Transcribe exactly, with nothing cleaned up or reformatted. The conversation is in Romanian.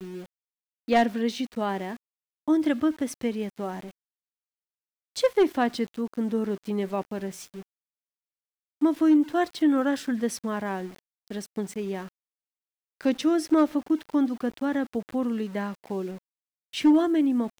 știe, iar vrăjitoarea o întrebă pe sperietoare: Ce vei face tu când Dorothy ne va părăsi? Mă voi întoarce în orașul de Smarald, răspunse ea, căci Oz m-a făcut conducătoarea poporului de acolo și oamenii mă